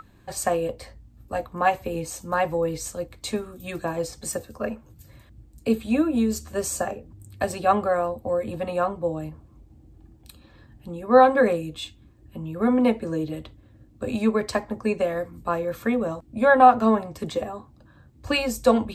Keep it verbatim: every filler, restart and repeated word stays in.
say it, like my face, my voice, like to you guys specifically. If you used this site as a young girl or even a young boy, and you were underage, and you were manipulated, but you were technically there by your free will, you're not going to jail. Please don't be